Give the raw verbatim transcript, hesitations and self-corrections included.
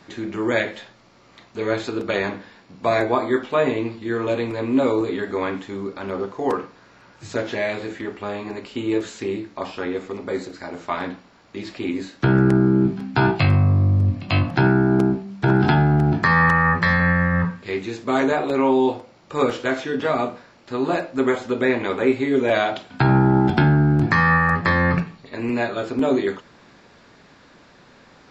to direct the rest of the band. By what you're playing, you're letting them know that you're going to another chord. Such as if you're playing in the key of C, I'll show you from the basics how to find these keys. Okay, just by that little push, that's your job, to let the rest of the band know. They hear that, and that lets them know that you're